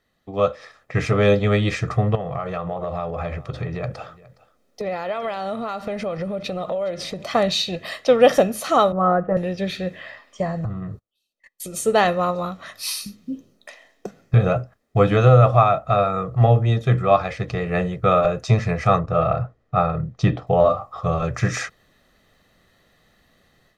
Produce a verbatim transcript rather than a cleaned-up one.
如果只是为了因为一时冲动而养猫的话，我还是不推荐的。对呀、啊，要不然的话，分手之后只能偶尔去探视，这不是很惨吗？简直就是天呐，嗯，子嗣代妈妈。对的，我觉得的话，呃，猫咪最主要还是给人一个精神上的嗯、呃寄托和支持。